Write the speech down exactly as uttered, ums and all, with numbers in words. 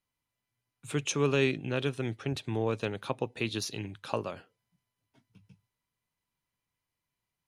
Virtually none of them print more than a couple pages in color.